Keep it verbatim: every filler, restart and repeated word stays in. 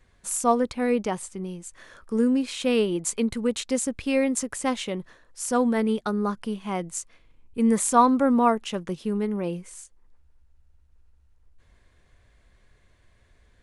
Solitary destinies, gloomy shades into which disappear in succession so many unlucky heads in the somber march of the human race.